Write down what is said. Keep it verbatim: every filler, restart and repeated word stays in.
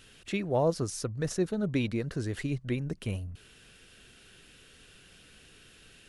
She was as submissive and obedient as if he had been the king.